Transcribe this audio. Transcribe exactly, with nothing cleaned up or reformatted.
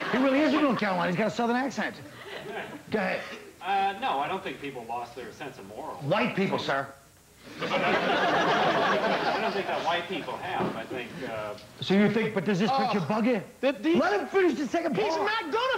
He really is from North Carolina. He's got a southern accent. Go ahead. Uh, no, I don't think people lost their sense of morals. White people, sir. I don't think that white people have. I think... Uh... So you think, but does this oh, picture bug you? The, the... Let him finish the second part. He's not gonna